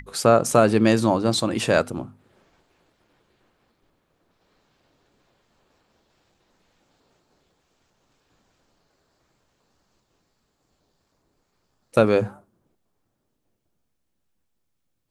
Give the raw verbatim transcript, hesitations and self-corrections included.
Yoksa sadece mezun olacaksın sonra iş hayatı mı? Tabii.